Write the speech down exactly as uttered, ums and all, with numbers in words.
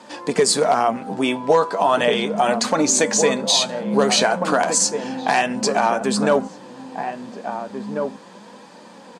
because um, we work on a on a twenty-six inch Rochat press, and uh, there's no and uh, there's no